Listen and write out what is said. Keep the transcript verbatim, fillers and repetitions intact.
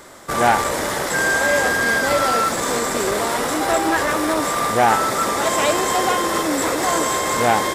Dạ. Đây là, đây là chỉ là trung tâm Hạ Long thôi. Dạ. Đã cháy cái văn Bình Thắng thôi. Dạ.